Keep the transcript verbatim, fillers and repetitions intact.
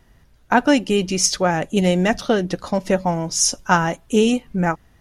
Agrégé d'histoire, il est maître de conférences à Aix-Marseille.